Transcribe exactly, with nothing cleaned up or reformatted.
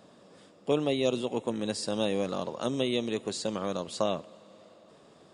قل من يرزقكم من السماء والأرض أمن يملك السمع والأبصار